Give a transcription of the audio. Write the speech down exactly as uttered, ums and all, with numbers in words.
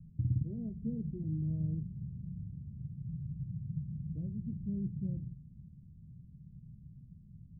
Well, it could have been worse. That was the case that